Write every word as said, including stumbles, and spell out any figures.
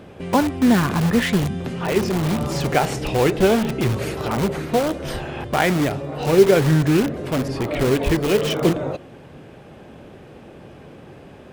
und nah am Geschehen. Eisenlied zu Gast heute in Frankfurt. Bei mir Holger Hügel von Security Bridge und